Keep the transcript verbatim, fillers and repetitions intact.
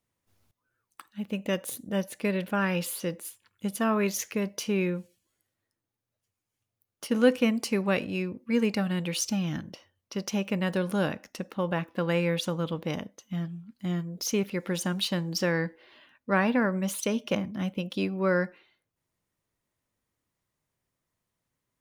I think that's that's good advice. It's it's always good to to look into what you really don't understand, to take another look, to pull back the layers a little bit and and see if your presumptions are right or mistaken. I think you were